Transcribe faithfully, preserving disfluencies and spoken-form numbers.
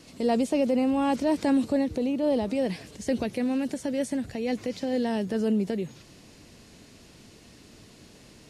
En la pieza que tenemos atrás estamos con el peligro de la piedra. Entonces en cualquier momento esa piedra se nos caía al techo de la, del dormitorio.